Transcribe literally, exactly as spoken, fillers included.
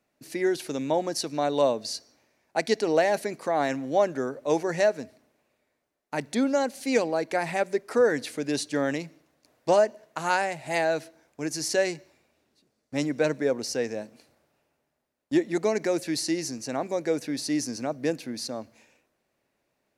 fears for the moments of my loves. I get to laugh and cry and wonder over heaven. I do not feel like I have the courage for this journey, but I have, what does it say? Man, you better be able to say that. You're going to go through seasons, and I'm going to go through seasons, and I've been through some.